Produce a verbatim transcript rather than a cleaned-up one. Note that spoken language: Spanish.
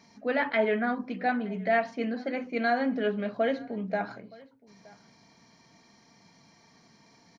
Escuela Aeronáutica Militar, siendo seleccionado entre los mejores puntajes.